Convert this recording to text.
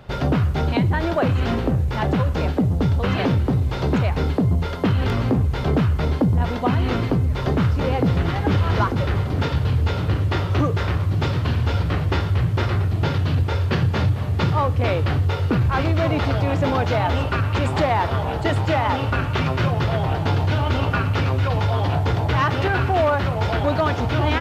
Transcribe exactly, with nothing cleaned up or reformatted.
Hands on your waist. Now toe tip, toe tip, tip. Now we want you to add just a little more block it. Okay. Are we ready to do some more jabs? Just jab, just jab. After four, we're going to plant.